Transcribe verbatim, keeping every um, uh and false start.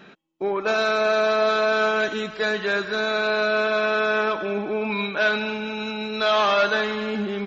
أولئك جزاؤهم أن عليهم